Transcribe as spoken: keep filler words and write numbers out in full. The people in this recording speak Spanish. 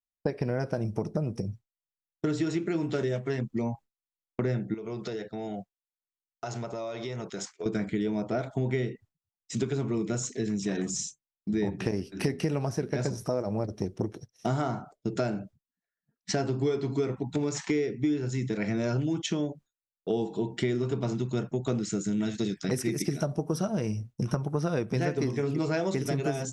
sea, que no era tan importante. Pero si yo sí preguntaría, por ejemplo, por ejemplo, preguntaría como, ¿has matado a alguien o te, has- o te han querido matar? Como que siento que son preguntas esenciales de, Ok, de- ¿qué, qué es lo más del cerca que has caso. estado a la muerte? Porque, Ajá, total. O sea, tu, cue- tu cuerpo, ¿cómo es que vives así? ¿Te regeneras mucho? ¿O, o qué es lo que pasa en tu cuerpo cuando estás en una situación tan es que, es que él crítica? tampoco sabe, él tampoco sabe. Piensa Exacto, que, porque no, no sabemos qué él tan siempre grave es,